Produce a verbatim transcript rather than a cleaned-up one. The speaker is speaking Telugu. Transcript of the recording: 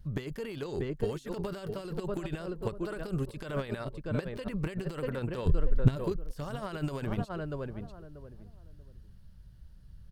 బేకరీలో పోషక పదార్థాలతో కూడిన కొత్త రకం రుచికరమైన మెత్తటి బ్రెడ్ దొరకడంతో నాకు చాలా ఆనందం అనిపించింది.